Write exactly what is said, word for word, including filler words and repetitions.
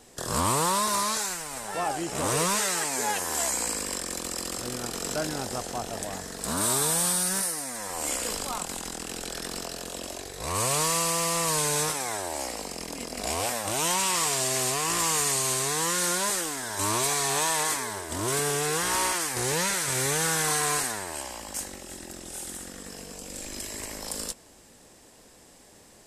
Qua Vito, dagli una zappata qua.